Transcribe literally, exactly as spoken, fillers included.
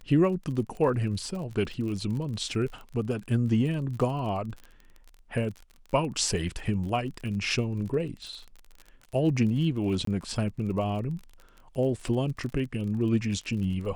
He wrote to the court himself that he was a monster, but that in the end God had vouchsafed him light and shown grace. All Geneva was in excitement about him, all philanthropic and religious Geneva.